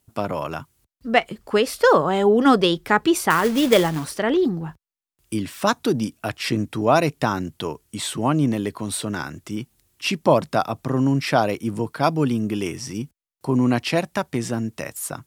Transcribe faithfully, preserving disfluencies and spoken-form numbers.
parola. Beh, questo è uno dei capisaldi della nostra lingua. Il fatto di accentuare tanto i suoni nelle consonanti ci porta a pronunciare i vocaboli inglesi con una certa pesantezza.